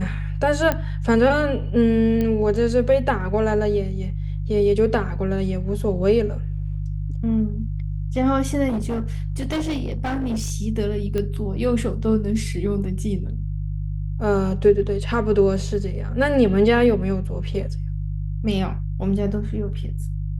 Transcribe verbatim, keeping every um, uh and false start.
但是反正嗯，我这是被打过来了，也也也也就打过来了，也无所谓了。嗯，然后现在你就就，但是也帮你习得了一个左右手都能使用的技能。呃，对对对，差不多是这样。那你们家有没有左撇子呀？没有，我们家都是右撇子。